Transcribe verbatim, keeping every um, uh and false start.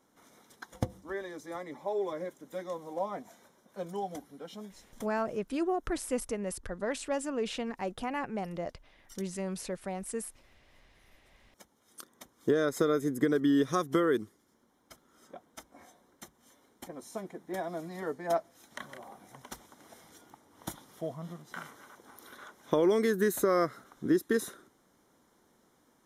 really is the only hole I have to dig on the line in normal conditions. Well, if you will persist in this perverse resolution, I cannot mend it, resumed Sir Francis. Yeah, so that it's going to be half buried. Yeah. Going to sink it down in there about oh, four hundred or so. How long is this, uh, this piece?